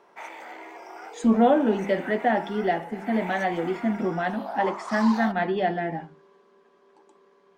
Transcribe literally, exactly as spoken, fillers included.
Su rol lo interpreta aquí la actriz alemana de origen rumano Alexandra Maria Lara.